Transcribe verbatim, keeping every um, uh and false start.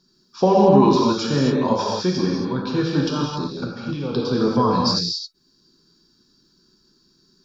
Formal rules for the training of figling were carefully drafted and periodically revised.